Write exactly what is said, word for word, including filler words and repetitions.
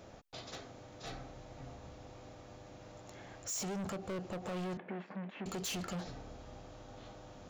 свинка пеппа поет песню чика чика